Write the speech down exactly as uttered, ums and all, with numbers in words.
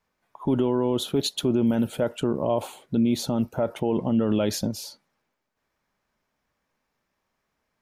Kuduro switched to the manufacture of the Nissan Patrol under license.